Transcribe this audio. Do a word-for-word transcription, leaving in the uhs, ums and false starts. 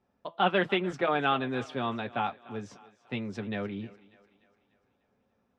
Other things going on in this film I thought was things of note.